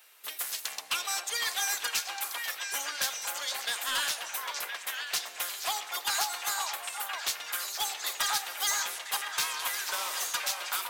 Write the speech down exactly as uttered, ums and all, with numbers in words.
I'm a dreamer who left the dream behind. Hope it wasn't lost. Hope it got found. Love, I'm